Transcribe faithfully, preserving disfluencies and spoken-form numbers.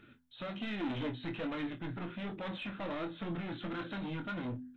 Só que, já que você quer mais hipertrofia, eu posso te falar sobre, sobre essa linha também.